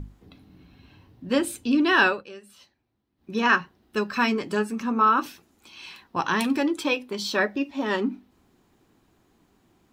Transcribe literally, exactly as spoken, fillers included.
This, you know, is, yeah, the kind that doesn't come off. Well, I'm going to take this Sharpie pen